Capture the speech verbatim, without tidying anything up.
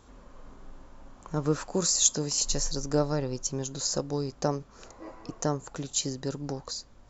а вы в курсе что вы сейчас разговариваете между собой и там и там включи sberbox